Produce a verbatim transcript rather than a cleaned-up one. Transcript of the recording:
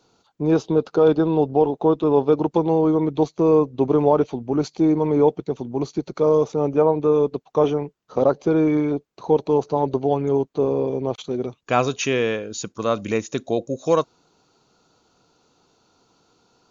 Ние сме така един отбор, който е във В група, но имаме доста добри млади футболисти, имаме и опитни футболисти, така се надявам да, да покажем характер и хората да станат доволни от а, нашата игра. Каза, че се продават билетите. Колко хора